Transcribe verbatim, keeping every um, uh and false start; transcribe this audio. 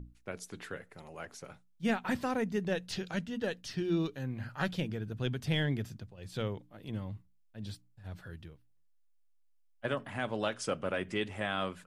That's the trick on Alexa. Yeah, I thought I did that too. I did that too, and I can't get it to play, but Taryn gets it to play. So, you know, I just have her do it. I don't have Alexa, but I did have